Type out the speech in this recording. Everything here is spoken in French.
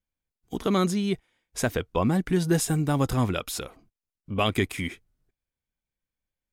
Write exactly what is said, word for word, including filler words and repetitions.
Autrement dit, ça fait pas mal plus de scènes dans votre enveloppe, ça. Banque Q.